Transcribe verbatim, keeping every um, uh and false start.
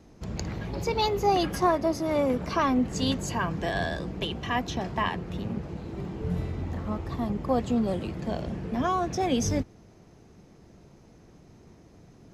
这边这一侧就是看机场的 departure 大厅，然后看过境的旅客，然后这里是。